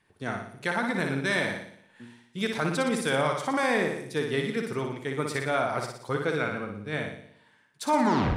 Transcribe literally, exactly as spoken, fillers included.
그냥 이렇게 하게 되는데 이게 단점이 있어요. 처음에 이제 얘기를 들어보니까 이건 제가 아직 거기까지는 안 해봤는데 처음